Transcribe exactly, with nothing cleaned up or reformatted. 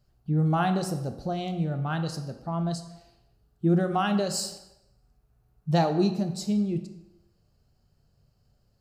You remind us of the plan. You remind us of the promise. You would remind us that we continue